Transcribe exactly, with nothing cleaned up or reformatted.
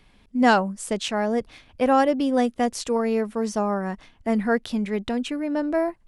"No," said Charlotte. "It ought to be like that story of Rosara and her kindred, don't you remember?